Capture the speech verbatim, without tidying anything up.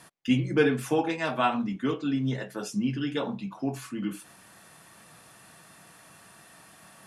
Gegenüber dem Vorgänger waren die Gürtellinie etwas niedriger und die Kotflügel